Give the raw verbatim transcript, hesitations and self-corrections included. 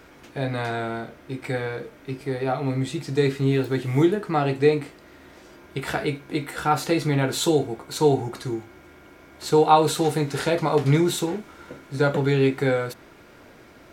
En uh, ik, uh, ik, uh, ja, om mijn muziek te definiëren is een beetje moeilijk, maar ik denk, ik ga, ik, ik ga steeds meer naar de soulhoek, soulhoek toe. Soul, oude soul vind ik te gek, maar ook nieuwe soul. Dus daar probeer ik uh,